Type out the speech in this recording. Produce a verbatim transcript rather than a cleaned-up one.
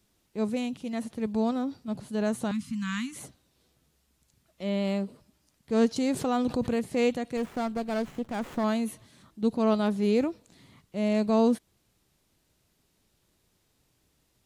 eu venho aqui nessa tribuna, nas considerações finais, é, que eu estive falando com o prefeito a questão das gratificações do coronavírus, é, igual